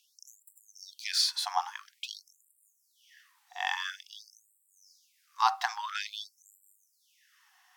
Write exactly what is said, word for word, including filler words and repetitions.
som man har gjort. Eh, vattenbolag